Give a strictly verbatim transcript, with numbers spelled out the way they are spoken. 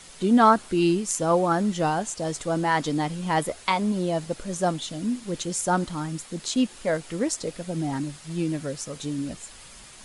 Do not be so unjust as to imagine that he has any of the presumption which is sometimes the chief characteristic of a man of universal genius.